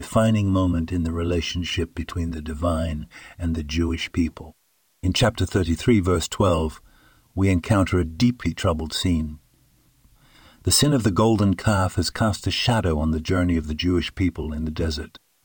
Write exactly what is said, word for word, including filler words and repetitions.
defining moment in the relationship between the divine and the Jewish people. In chapter thirty-three, verse twelve, we encounter a deeply troubled scene. The sin of the golden calf has cast a shadow on the journey of the Jewish people in the desert.